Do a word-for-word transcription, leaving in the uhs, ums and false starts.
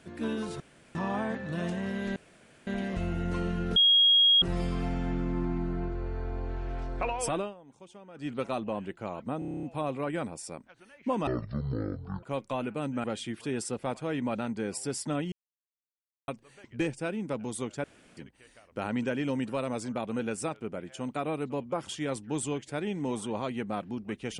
سلام، خوش آمدید به قلب آمریکا. من پال رایان هستم. ما آمریکا غالباً و شیفته صفت‌هایی مانند استثنایی، بهترین و بزرگترین. به همین دلیل امیدوارم از این برنامه لذت ببرید، چون قراره با بخشی از بزرگترین موضوعهای مربوط به کشور